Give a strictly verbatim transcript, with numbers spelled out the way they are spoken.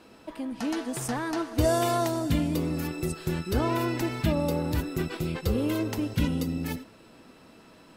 I can hear the sound of violins long before it begins.